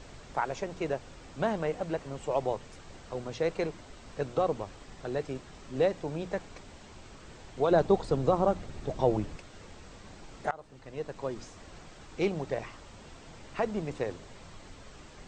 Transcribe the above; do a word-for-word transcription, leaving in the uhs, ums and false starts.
فعلشان كده مهما يقابلك من صعوبات أو مشاكل، الضربة التي لا تميتك ولا تقسم ظهرك تقويك. اعرف إمكانياتك كويس، إيه المتاح. هدي مثال،